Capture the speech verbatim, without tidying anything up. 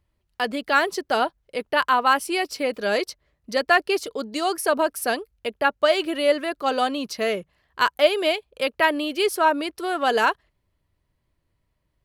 अधिकांशतः एकटा आवासीय क्षेत्र अछि जतय किछु उद्योगसभक सङ्ग एकटा पैघ रेलवे कॉलोनी छै आ एहिमे एकटा निजी स्वामित्व वला